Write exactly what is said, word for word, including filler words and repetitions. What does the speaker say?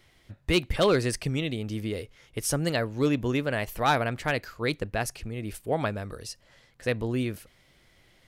big pillars is community in D V A. It's something I really believe in and I thrive, and I'm trying to create the best community for my members because I believe